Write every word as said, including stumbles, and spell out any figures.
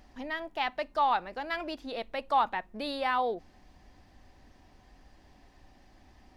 ให้นั่งแก๊ปไปก่อนมันก็นั่ง บี ที เอส ไปก่อนแบบเดียว